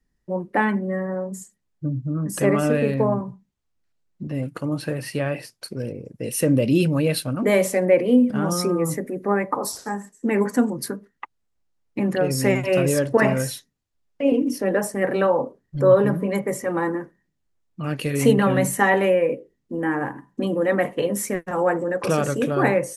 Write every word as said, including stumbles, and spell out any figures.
montañas, Ujú, un hacer tema ese de, tipo de, ¿cómo se decía esto? De, de senderismo y eso, ¿no? de senderismo, sí, Ah, ese tipo de cosas me gusta mucho. qué bien, está Entonces, divertido eso. pues, sí, suelo hacerlo todos los Ujú. fines de semana. Ah, qué Si bien, qué no me bien. sale nada, ninguna emergencia o alguna cosa Claro, así, claro. pues